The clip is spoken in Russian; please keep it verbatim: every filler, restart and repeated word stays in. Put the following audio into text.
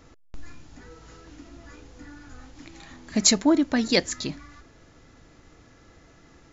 хачапури по jettski